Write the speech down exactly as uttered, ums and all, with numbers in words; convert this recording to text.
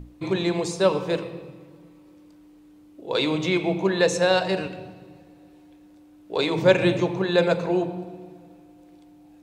كل مستغفر ويجيب كل سائر ويفرج كل مكروب.